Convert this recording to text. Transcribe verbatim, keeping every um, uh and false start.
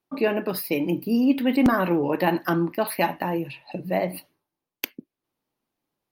swyddogion y bwthyn i gyd wedi marw o dan amgylchiadau rhyfedd.